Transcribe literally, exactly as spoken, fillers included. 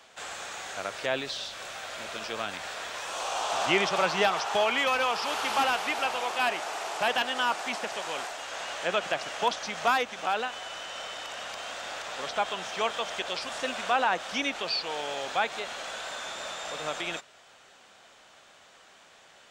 Καραφιάλης με τον Τζιοβάνι. Γύρισε ο Βραζιλιάνος. Πολύ ωραίο σουτ. Την μπάλα δίπλα το δοκάρι. Θα ήταν ένα απίστευτο γκολ. Εδώ κοιτάξτε πώς τσιμπάει την μπάλα μπροστά από τον Φιόρτοφ και το σουτ θέλει την μπάλα ακίνητος ο Μπάκε όταν θα πήγαινε.